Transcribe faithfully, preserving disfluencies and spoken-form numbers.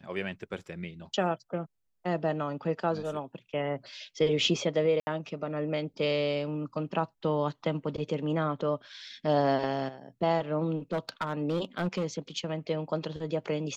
ovviamente per te meno. Certo. Eh beh no, in quel caso Eh sì. no, perché se riuscissi ad avere anche banalmente un contratto a tempo determinato eh, per un tot anni, anche semplicemente un contratto di apprendista